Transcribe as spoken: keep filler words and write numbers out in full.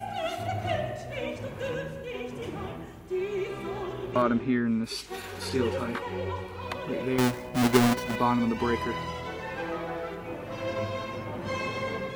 Bottom here in this steel pipe, right there, and we go into the bottom of the breaker.